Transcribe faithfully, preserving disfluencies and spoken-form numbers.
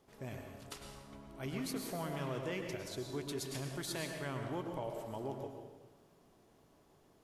Then, I use a formula they tested, which is ten percent ground wood pulp from a local